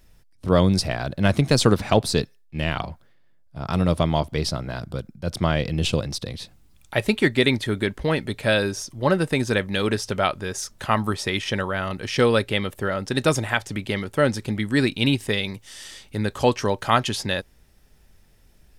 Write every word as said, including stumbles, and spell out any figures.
Thrones had. And I think that sort of helps it now. Uh, I don't know if I'm off base on that, but that's my initial instinct. I think you're getting to a good point, because one of the things that I've noticed about this conversation around a show like Game of Thrones, and it doesn't have to be Game of Thrones, it can be really anything in the cultural consciousness.